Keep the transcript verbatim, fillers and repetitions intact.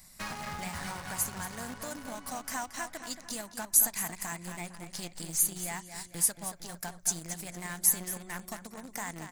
และเฮาก็สิมาเริ่มต้นหัวข้อข่าวภาคกับอิฐเกี่ยวกับสถานการณ์อยู่ในภูเขตเอเชียโดยเฉพาะเกี่ยวกับจีนและเวียดนามเซ็นลงนามข้อตกลงกัน